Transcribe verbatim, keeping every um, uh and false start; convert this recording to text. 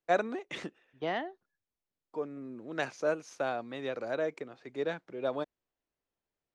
carne ¿Ya? con una salsa media rara que no sé qué era, pero era buena.